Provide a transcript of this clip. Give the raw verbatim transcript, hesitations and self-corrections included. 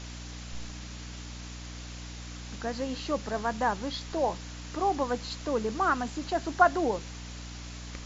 Покажи еще провода. Вы что, пробовать что ли? Мама, сейчас упаду.